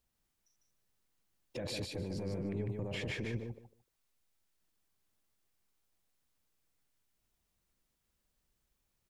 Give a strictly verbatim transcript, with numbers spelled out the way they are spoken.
Gerçekten izlemedim. Niye bu kadar şaşırıyorum?